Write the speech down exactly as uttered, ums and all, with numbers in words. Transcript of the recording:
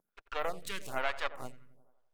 करमच्या झाडाच्या